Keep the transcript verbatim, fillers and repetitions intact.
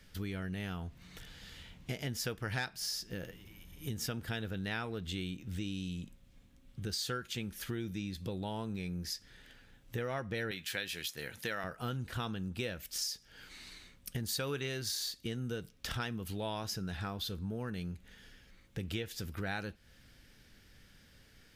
as we are now. And so perhaps uh, in some kind of analogy, the the searching through these belongings, there are buried treasures there. There are uncommon gifts. And so it is in the time of loss, in the house of mourning, the gift of gratitude.